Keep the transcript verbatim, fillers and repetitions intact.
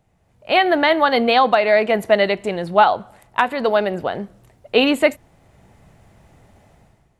And the men won a nail-biter against Benedictine as well, after the women's win. eighty-six